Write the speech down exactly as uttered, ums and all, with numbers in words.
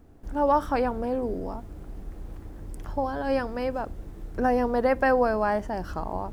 เราว่าเขายังไม่รู้อะเพราะว่าเรายังไม่แบบเรายังไม่ได้ไปโวยวายใส่เขาอะ